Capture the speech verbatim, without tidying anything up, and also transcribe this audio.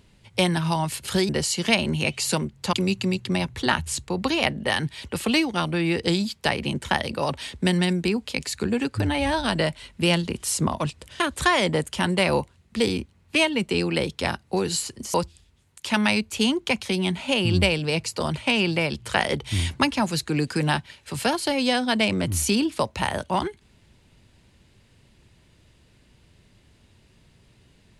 än att ha en fride syrenhäck som tar mycket, mycket mer plats på bredden. Då förlorar du ju yta i din trädgård. Men med en bokhäck skulle du kunna göra det väldigt smalt. Det här trädet kan då bli väldigt olika och, och kan man ju tänka kring en hel del växter, en hel del träd. Mm. Man kanske skulle kunna få för sig att göra det med ett silverpäron.